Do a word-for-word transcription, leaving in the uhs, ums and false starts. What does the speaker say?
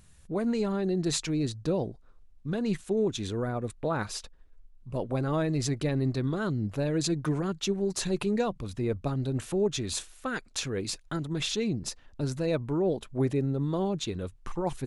When the iron industry is dull, many forges are out of blast, but when iron is again in demand, there is a gradual taking up of the abandoned forges, factories and machines as they are brought within the margin of profit.